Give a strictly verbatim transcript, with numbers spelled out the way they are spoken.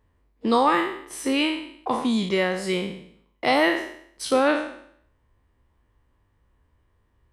neun, zehn, auf Wiedersehen, elf, zwölf,